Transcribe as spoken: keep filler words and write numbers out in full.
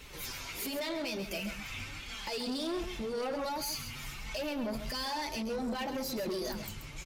Finalmente, Aileen Wuornos es emboscada en un bar de Florida.